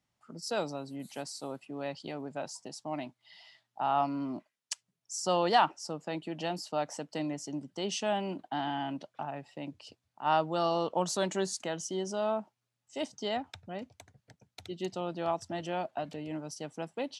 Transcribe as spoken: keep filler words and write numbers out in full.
producers, as you just saw if you were here with us this morning. Um, so yeah, so thank you, James, for accepting this invitation. And I think I will also introduce Kelsey is a fifth year, right? Digital audio arts major at the University of Lethbridge.